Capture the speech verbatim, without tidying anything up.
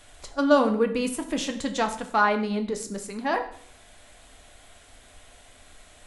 alone would be sufficient to justify me in dismissing her.